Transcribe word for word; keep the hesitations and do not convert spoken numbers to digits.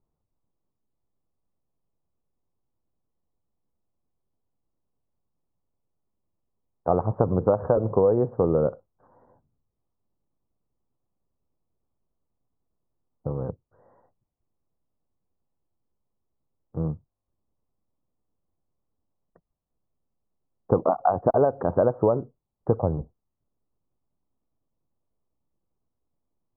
على حسب مسخن كويس ولا لا. تمام. مم. طب اسالك اسالك سؤال تقني.